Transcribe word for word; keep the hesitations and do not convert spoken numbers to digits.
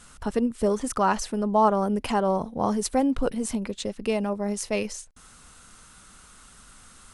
Puffin filled his glass from the bottle in the kettle while his friend put his handkerchief again over his face.